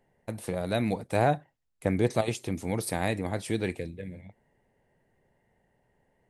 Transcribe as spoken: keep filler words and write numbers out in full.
حد في الاعلام وقتها كان بيطلع يشتم في مرسي عادي، ما حدش يقدر يكلمه.